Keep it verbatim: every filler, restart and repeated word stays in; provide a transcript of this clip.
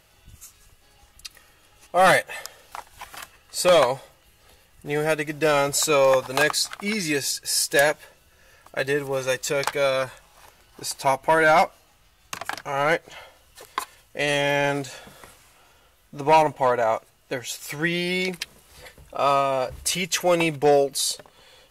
Alright, so knew how to get done. So the next easiest step I did was I took uh, this top part out, alright, and the bottom part out. There's three uh, T twenty bolts